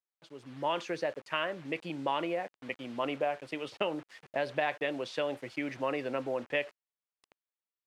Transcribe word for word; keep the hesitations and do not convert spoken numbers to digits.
was monstrous at the time. Mickey Moniak, Mickey Moneyback, as he was known as back then, was selling for huge money, the number one pick.